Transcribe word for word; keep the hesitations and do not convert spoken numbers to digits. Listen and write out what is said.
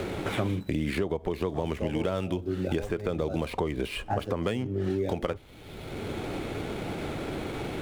E jogo após jogo vamos melhorando e acertando algumas coisas, mas também com